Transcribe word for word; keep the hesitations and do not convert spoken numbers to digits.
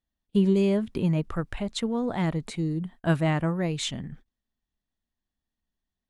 He lived in a perpetual attitude of adoration.